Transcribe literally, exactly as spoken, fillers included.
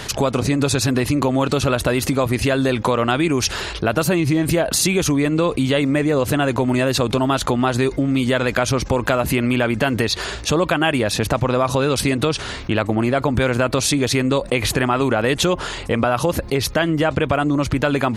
cuatrocientos sesenta y cinco muertos a la estadística oficial del coronavirus. La tasa de incidencia sigue subiendo y ya hay media docena de comunidades autónomas con más de un millar de casos por cada cien mil habitantes. Solo Canarias está por debajo de doscientos y la comunidad con peores datos sigue siendo Extremadura. De hecho, en Badajoz están ya preparando un hospital de campaña